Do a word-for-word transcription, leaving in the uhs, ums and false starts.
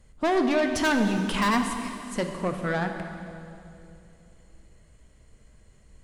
Hold your tongue, you cask, said Courfeyrac.